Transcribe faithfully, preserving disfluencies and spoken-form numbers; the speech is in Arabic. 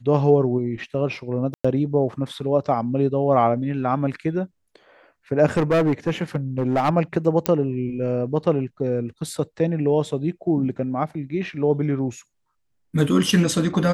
يدهور ويشتغل شغلانات غريبة، وفي نفس الوقت عمال يدور على مين اللي عمل كده. في الاخر بقى بيكتشف ان اللي عمل كده بطل ال- بطل الق- القصة التاني، اللي هو صديقه اللي كان معاه في الجيش، اللي هو بيلي روسو. ما تقولش ان صديقه ده